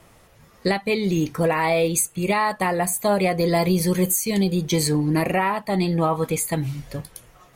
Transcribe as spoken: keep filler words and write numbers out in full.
La pellicola è ispirata alla storia della risurrezione di Gesù narrata nel Nuovo Testamento.